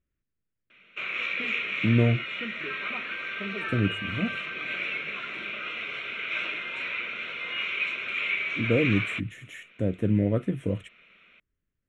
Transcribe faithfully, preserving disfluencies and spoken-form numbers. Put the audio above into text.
Non. Putain, mais tu me rentres? Bah, mais tu, tu, tu t'as tellement raté, il va falloir que tu